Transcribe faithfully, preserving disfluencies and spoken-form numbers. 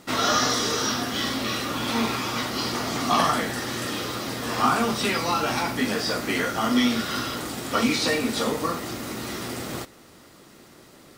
Alright. I don't see a lot of happiness up here. I mean, are you saying it's over?